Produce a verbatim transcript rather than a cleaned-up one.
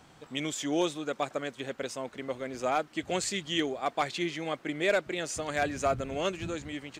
minucioso do Departamento de Repressão ao Crime Organizado, que conseguiu, a partir de uma primeira apreensão realizada no ano de dois mil e vinte e